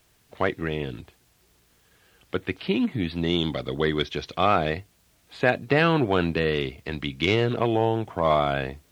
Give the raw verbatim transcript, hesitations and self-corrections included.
quite grand. But the king, whose name, by the way, was just I, sat down one day and began a long cry.